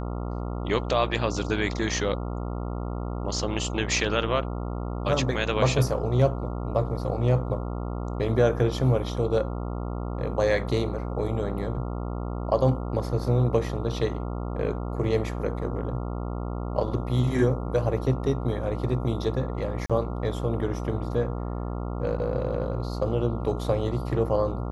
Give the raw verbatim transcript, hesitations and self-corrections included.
Yok da abi hazırda bekliyor şu an. Masanın üstünde bir şeyler var. Tamam, Acıkmaya da bak başladı. mesela onu yapma. Bak mesela onu yapma. Benim bir arkadaşım var işte, o da e, bayağı gamer, oyun oynuyor. Adam masasının başında şey e, kuru yemiş bırakıyor böyle. Alıp yiyor ve hareket de etmiyor. Hareket etmeyince de yani şu an en son görüştüğümüzde e, sanırım doksan yedi kilo falandı.